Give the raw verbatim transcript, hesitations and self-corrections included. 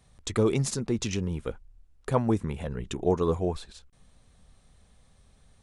To go instantly to Geneva. Come with me, Henry, to order the horses."